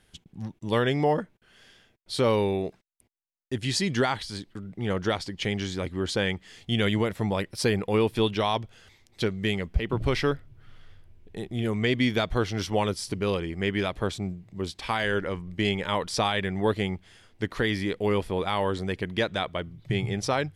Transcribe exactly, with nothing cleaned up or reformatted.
learning more. So if you see drastic, you know, drastic changes, like we were saying, you know, you went from like, say, an oil field job to being a paper pusher, you know, maybe that person just wanted stability. Maybe that person was tired of being outside and working the crazy oil field hours, and they could get that by being inside.